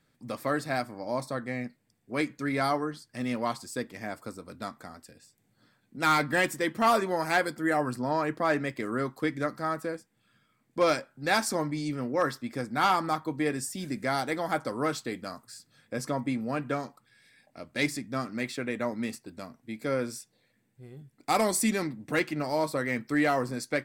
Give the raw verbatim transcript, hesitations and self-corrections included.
the first half of an All-Star game, wait three hours, and then watch the second half because of a dunk contest. Now, granted, they probably won't have it three hours long. They probably make it a real quick dunk contest. But that's going to be even worse because now I'm not going to be able to see the guy. They're going to have to rush their dunks. That's going to be one dunk, a basic dunk. Make sure they don't miss the dunk because yeah. I don't see them breaking the All-Star game three hours and expect